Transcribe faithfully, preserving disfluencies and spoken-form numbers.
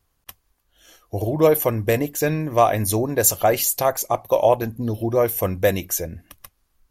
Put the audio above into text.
Rudolf von Bennigsen war ein Sohn des Reichstagsabgeordneten Rudolf von Bennigsen.